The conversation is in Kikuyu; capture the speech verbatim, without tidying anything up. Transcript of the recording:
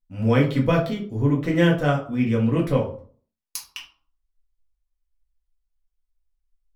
Mwai Kibaki, Uhuru Kenyatta, William Ruto.